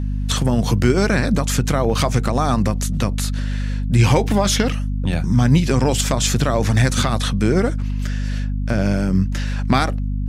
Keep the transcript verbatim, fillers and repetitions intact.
gewoon gebeuren. Hè? Dat vertrouwen gaf ik al aan. Dat, dat, die hoop was er. Ja. Maar niet een rotsvast vertrouwen van het gaat gebeuren. Um, maar